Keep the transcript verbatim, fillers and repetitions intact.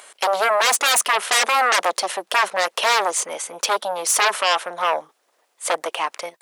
and you must ask your father and mother to forgive my carelessness in taking you so far from home," said the captain.